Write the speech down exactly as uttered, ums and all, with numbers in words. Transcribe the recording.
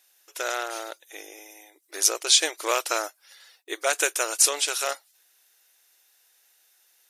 אתה, אה, בעזרת השם, כבר אתה הבאת את הרצון שלך